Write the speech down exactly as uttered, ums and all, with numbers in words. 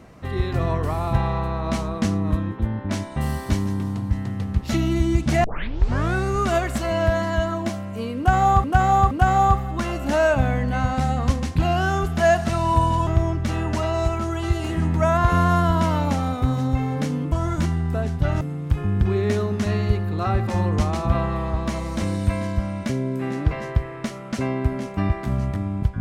Get around. She can prove herself enough, enough, enough with her now. Close that door, don't worry around. But we'll make life alright.